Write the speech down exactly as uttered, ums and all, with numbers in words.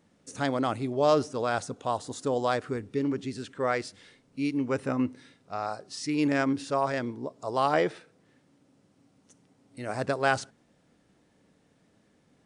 As time went on, he was the last apostle still alive who had been with Jesus Christ, eaten with him, uh, seen him, saw him alive. You know, had that last